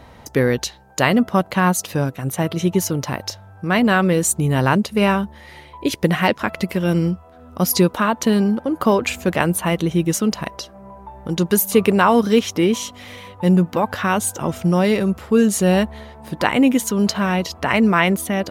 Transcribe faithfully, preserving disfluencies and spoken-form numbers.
Spirit, deinem Podcast für ganzheitliche Gesundheit. Mein Name ist Nina Landwehr. Ich bin Heilpraktikerin, Osteopathin und Coach für ganzheitliche Gesundheit. Und du bist hier genau richtig, wenn du Bock hast auf neue Impulse für deine Gesundheit, dein Mindset